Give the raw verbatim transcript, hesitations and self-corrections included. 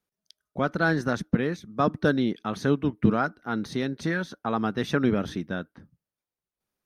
Quatre anys després va obtenir el seu doctorat en ciències a la mateixa universitat.